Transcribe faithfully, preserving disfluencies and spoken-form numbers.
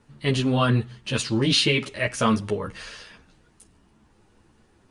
Engine one just reshaped Exxon's board.